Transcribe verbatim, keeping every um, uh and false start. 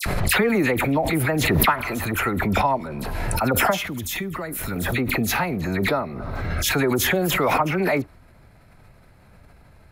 Clearly, they could not be vented back into the crew compartment, and the pressure was too great for them to be contained in the gun. So they were turned through one hundred eighty